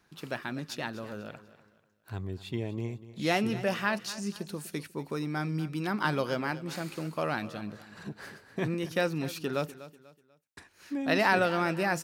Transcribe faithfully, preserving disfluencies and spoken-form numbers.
که به همه چی علاقه دارم. همه چی یعنی؟ یعنی به هر چیزی که تو فکر بکنی من میبینم علاقه‌مند میشم که اون کار رو انجام بدم. این یکی از مشکلات. ولی علاقه‌مندی اصلا